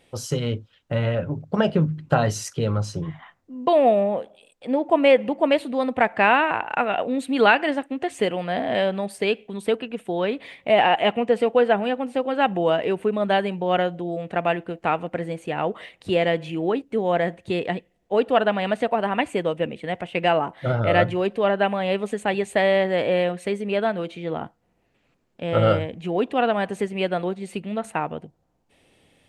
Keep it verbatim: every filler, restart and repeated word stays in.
Você, é, como é que tá esse esquema assim? Bom, no come... do começo do ano pra cá, a- uns milagres aconteceram, né? Eu não sei, não sei o que que foi. É, a- aconteceu coisa ruim, aconteceu coisa boa. Eu fui mandada embora de um trabalho que eu tava presencial, que era de oito horas, que a- oito horas da manhã, mas você acordava mais cedo, obviamente, né? Pra chegar lá. Era de Aham, oito horas da manhã e você saía se- é, seis e meia da noite de lá. aham. É, de oito horas da manhã até seis e meia da noite, de segunda a sábado.